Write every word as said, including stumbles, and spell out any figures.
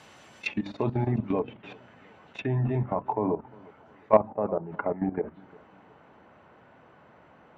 She suddenly blushed, changing her color faster than a chameleon.